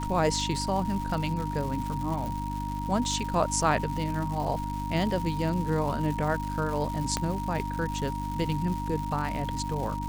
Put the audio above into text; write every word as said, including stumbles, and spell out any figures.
Twice she saw him coming or going from home. Once she caught sight of the inner hall, and of a young girl in a dark kirtle and snow-white kerchief bidding him good-bye at his door.